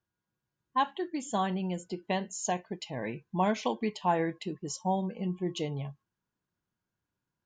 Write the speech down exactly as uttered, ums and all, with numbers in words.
After resigning as Defense Secretary, Marshall retired to his home in Virginia.